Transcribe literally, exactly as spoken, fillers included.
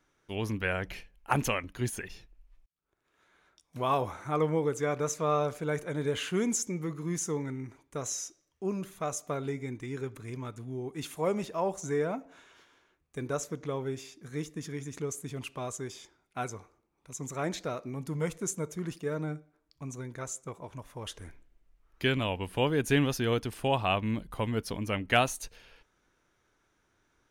Rosenberg. Anton, grüß dich. Wow, hallo Moritz. Ja, das war vielleicht eine der schönsten Begrüßungen, das unfassbar legendäre Bremer Duo. Ich freue mich auch sehr, denn das wird, glaube ich, richtig, richtig lustig und spaßig. Also, lass uns reinstarten. Und du möchtest natürlich gerne unseren Gast doch auch noch vorstellen. Genau, bevor wir erzählen, was wir heute vorhaben, kommen wir zu unserem Gast.